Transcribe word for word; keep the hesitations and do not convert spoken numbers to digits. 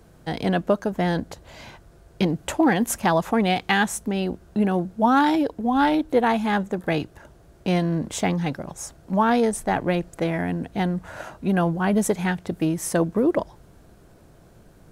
in a book event in Torrance, California, asked me, you know, why, why did I have the rape in Shanghai Girls? Why is that rape there? And, and, you know, why does it have to be so brutal?